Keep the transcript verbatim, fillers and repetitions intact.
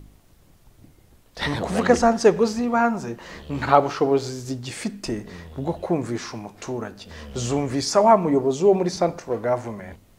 kuvuga za nzego z'ibanze nta bushobozi zigifite bwo kumvisha umuturage zumvisa wa muyobozi wo muri central government